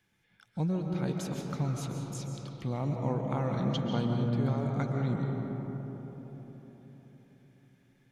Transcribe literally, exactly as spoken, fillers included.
Other types of concerts to plan or arrange by mutual agreement.